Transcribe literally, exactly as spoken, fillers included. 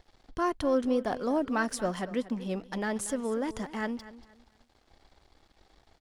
Pa told me that Lord Maxwell had written him an uncivil letter and...